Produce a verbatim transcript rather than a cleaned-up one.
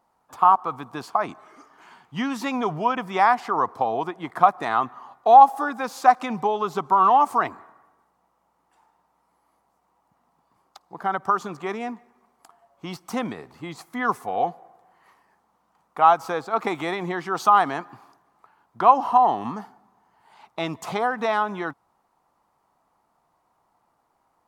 top of it this height. Using the wood of the Asherah pole that you cut down, offer the second bull as a burnt offering. What kind of person's Gideon? He's timid. He's fearful. God says, okay, Gideon, here's your assignment. Go home and tear down your